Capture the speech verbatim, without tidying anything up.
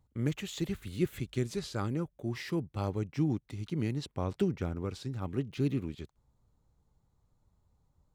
مےٚ چھ صرف یہ فکر ز سانیو کوششو باوجود تہ ہیٚکہ میٲنس پالتو جانور سٕنٛدۍ حملہٕ جٲری روزتھ۔